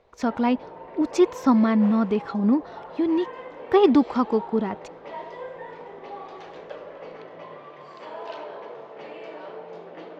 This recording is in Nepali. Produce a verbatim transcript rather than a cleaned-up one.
शिक्षकलाई उचित सम्मान नदेखाउनु यो निकै दुःखको कुरा थियो।